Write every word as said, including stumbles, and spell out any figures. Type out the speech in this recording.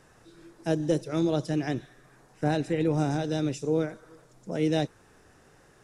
أدت عمرة عنه، فهل فعلها هذا مشروع؟ وإذا